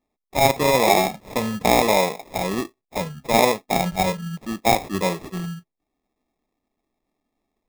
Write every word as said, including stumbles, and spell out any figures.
家姐話聖保羅喺神州，但係唔知巴士路線。